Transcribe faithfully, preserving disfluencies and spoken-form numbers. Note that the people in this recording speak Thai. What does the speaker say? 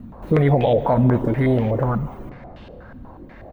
ช่วงนี้ผมออกกองดึกกับพี่ขอโทษ